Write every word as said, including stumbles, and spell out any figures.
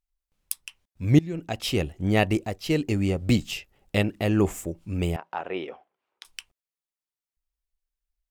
Milion achiel nyadi achiel ewi abich en elufu mia ariyo.